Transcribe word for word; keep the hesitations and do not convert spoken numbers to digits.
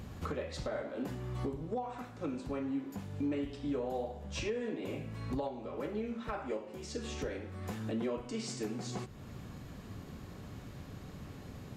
could experiment with what happens when you make your journey longer, when you have your piece of string and your distance